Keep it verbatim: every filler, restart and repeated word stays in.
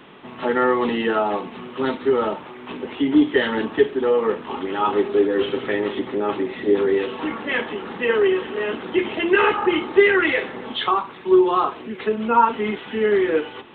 I remember when he uh, went to a, a T V camera and tipped it over. I mean, obviously there's the famous, you cannot be serious. You can't be serious, man. You cannot be serious! Chalk flew off. You cannot be serious.